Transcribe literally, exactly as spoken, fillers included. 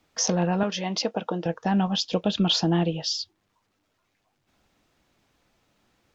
Accelerar la urgència per contractar noves tropes mercenàries.